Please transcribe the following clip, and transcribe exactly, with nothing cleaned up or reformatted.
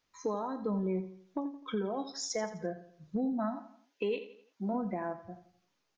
fois dans le folklore serbe, roumain et moldave.